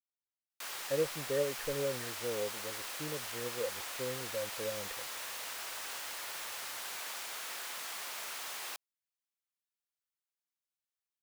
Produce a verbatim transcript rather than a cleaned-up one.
Edison, barely twenty-one years old, was a keen observer of the stirring events around him.